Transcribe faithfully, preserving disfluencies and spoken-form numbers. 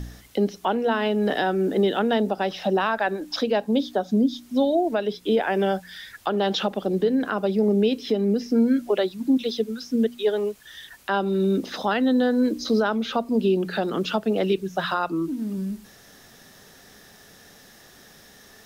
ins Online, ähm, in den Online-Bereich verlagern, triggert mich das nicht so, weil ich eh eine Online-Shopperin bin. Aber junge Mädchen müssen oder Jugendliche müssen mit ihren ähm, Freundinnen zusammen shoppen gehen können und Shopping-Erlebnisse haben. Mhm.